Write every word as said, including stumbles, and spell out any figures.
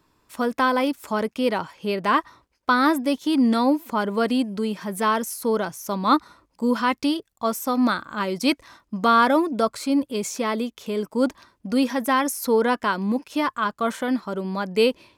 फलतालाई फर्केर हेर्दा पाँचदेखि नौ फरवरी दुई हजार सोह्रसम्म गुवाहाटी, असममा आयोजित बाह्रौँ दक्षिण एसियाली खेलकुद दुई हजार सोह्रका मुख्य आकर्षणहरूमध्ये